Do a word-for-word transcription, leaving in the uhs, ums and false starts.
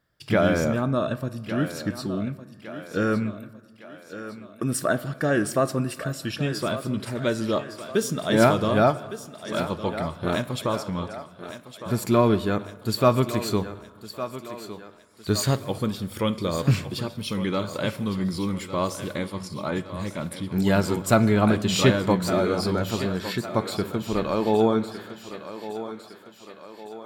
geil, gewesen. Ja. Wir haben da einfach die Drifts geil, gezogen. Ja. Ähm, ähm, und es war einfach geil. Es war zwar nicht krass wie Schnee, es war einfach nur teilweise da. Ein bisschen Eis ja, war da. Ja, es war einfach Bock gemacht. Ja. Einfach Spaß gemacht. Das glaube ich, ja. Das war wirklich so. Das war wirklich so. Das hat, auch wenn ich einen Frontler habe, ich habe mir schon gedacht, einfach nur wegen so einem Spaß, die einfach so einen alten Hackantrieb. Ja, so zusammengerammelte Shitbox, Alter. So einfach so eine Shitbox für fünfhundert Euro holen.